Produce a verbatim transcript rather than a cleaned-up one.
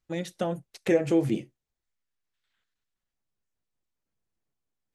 estão querendo te ouvir.